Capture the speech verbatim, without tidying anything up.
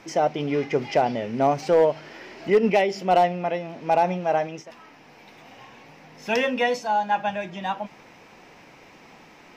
sa ating YouTube channel, no? So, yun guys, maraming maraming maraming maraming So, yun guys, uh, napanood nyo na ako.